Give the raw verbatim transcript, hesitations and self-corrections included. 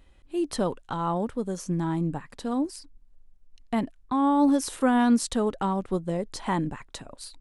He toed out with his nine back toes, and all his friends toed out with their ten back toes.